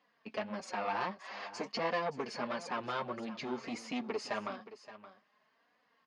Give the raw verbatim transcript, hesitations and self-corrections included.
menyelesaikan masalah secara bersama-sama menuju visi bersama.